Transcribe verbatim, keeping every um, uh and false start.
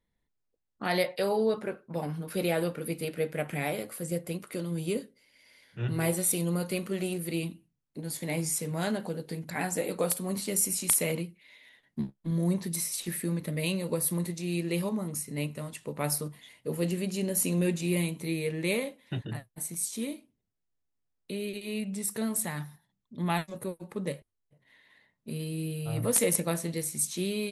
Olha, eu, apro- bom, no feriado eu aproveitei pra ir pra praia, que fazia tempo que eu não ia. Mas, Uhum. assim, no meu tempo livre, nos finais de semana, quando eu tô em casa, eu gosto muito de assistir série, muito de assistir filme também. Eu gosto muito de ler romance, né? Então, tipo, eu passo, eu vou dividindo, assim, o meu dia entre ler, assistir e descansar, o máximo que eu puder. E Ah, você, você gosta de assistir?